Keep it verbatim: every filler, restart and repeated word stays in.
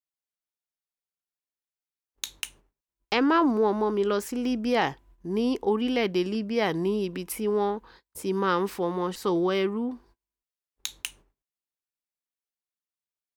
Ẹ má mú ọmọ mi lọ sí Libya ní orílẹ̀-èdè Libya ní ibi tí wọ́n ti máa ń fọmọ ṣòwò ẹrú.